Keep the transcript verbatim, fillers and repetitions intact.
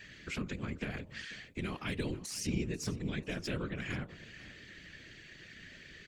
or something like that. You know, I don't see that something like that's ever going to happen.